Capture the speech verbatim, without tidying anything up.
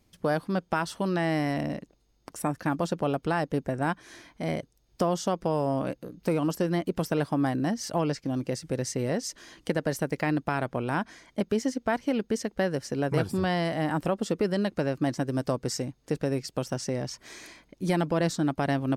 που έχουμε πάσχουν, ε, ξαναπώ, σε πολλαπλά επίπεδα, ε, τόσο από το γεγονός ότι είναι υποστελεχωμένες όλες οι κοινωνικές υπηρεσίες και τα περιστατικά είναι πάρα πολλά. Επίσης υπάρχει ελλειπής εκπαίδευση. Δηλαδή Μάλιστα. έχουμε ε, ανθρώπους οι οποίοι δεν είναι εκπαιδευμένοι στην αντιμετώπιση της παιδικής προστασίας για να μπορέσουν να παρέμβουν